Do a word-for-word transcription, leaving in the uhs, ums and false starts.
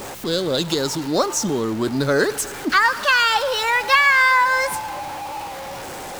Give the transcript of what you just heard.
Well, I guess once more wouldn't hurt. Okay, here goes!